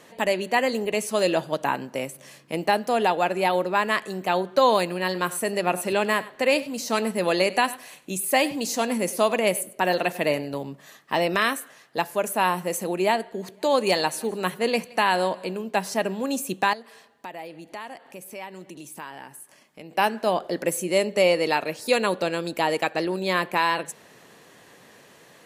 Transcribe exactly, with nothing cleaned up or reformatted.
para evitar el ingreso de los votantes. En tanto, la Guardia Urbana incautó en un almacén de Barcelona tres millones de boletas y seis millones de sobres para el referéndum. Además, las fuerzas de seguridad custodian las urnas del Estado en un taller municipal para evitar que sean utilizadas. En tanto, el presidente de la región autonómica de Cataluña, Carles